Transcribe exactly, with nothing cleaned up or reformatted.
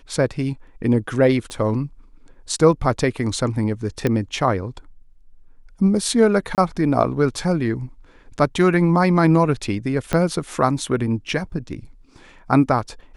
said he, in a grave tone, still partaking something of the timid child. Monsieur le Cardinal will tell you that during my minority the affairs of France were in jeopardy, and that,